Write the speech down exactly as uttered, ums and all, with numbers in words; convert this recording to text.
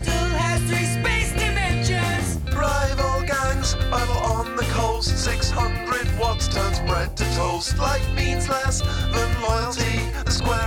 Still has three space dimensions. Rival gangs battle on the coast. six hundred watts turns bread to toast. Life means less than loyalty. The square